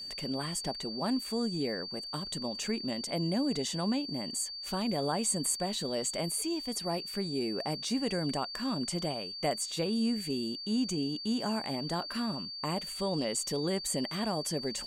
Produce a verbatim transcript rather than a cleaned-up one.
can last up to one full year with optimal treatment and no additional maintenance. Find a licensed specialist and see if it's right for you at Juvederm dot com today. That's J U V E D E R M dot com. Add fullness to lips in adults over